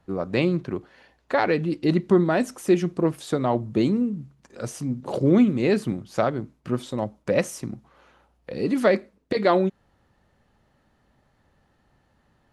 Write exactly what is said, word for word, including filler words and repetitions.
lá dentro, cara, ele, ele por mais que seja um profissional bem, assim, ruim mesmo, sabe? Um profissional péssimo, ele vai pegar um